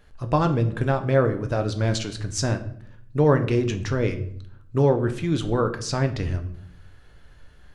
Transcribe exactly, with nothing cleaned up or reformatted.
A bondman could not marry without his master's consent, nor engage in trade, nor refuse work assigned to him.